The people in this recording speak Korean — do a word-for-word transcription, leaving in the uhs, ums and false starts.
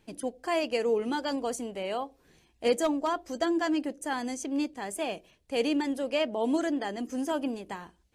조카에게로 옮아간 것인데요. 애정과 부담감이 교차하는 심리 탓에 대리만족에 머무른다는 분석입니다.